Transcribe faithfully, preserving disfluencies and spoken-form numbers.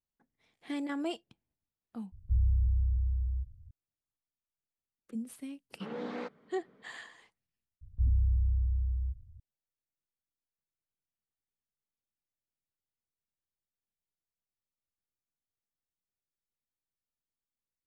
Hai năm ấy. Ồ, chính xác.